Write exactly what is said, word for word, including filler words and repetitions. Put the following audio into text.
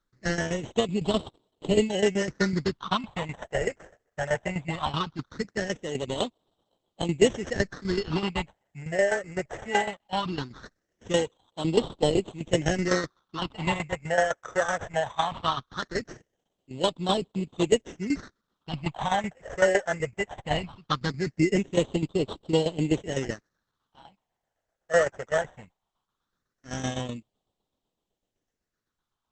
Uh, so you just came over from the big conference stage, and I think you are hard to click that over there. And this is actually a little bit more mature audience. So on this stage, we can handle like a little bit more cross, more hardcore topics. What might be predictions that you can't show on the big stage, but that would be interesting to explore in this area? Oh, it's a question. Um,